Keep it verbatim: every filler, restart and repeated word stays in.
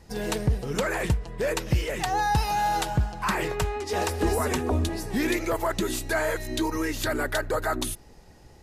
Hearing over to Steph, Turu Ishala Kantoka.